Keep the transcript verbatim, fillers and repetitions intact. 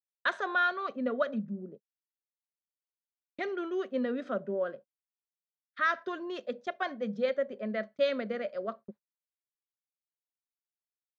Asamaanu ina waɗi duule, henndu nduu ina wifa doole, haa tolnii e capanɗe jeetati e nder teemedere e waktu.